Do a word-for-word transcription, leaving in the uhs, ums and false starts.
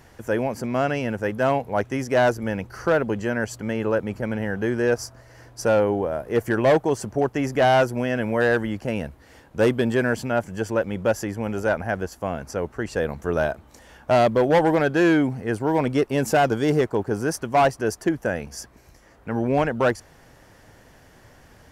If they want some money, and if they don't, like these guys have been incredibly generous to me to let me come in here and do this. So uh, if you're local, support these guys when and wherever you can. They've been generous enough to just let me bust these windows out and have this fun, so appreciate them for that. Uh, but what we're going to do is we're going to get inside the vehicle, because this device does two things. Number one, it breaks